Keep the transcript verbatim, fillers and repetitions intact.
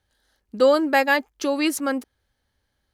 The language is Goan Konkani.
दोन बॅगां चोवीस मंत्र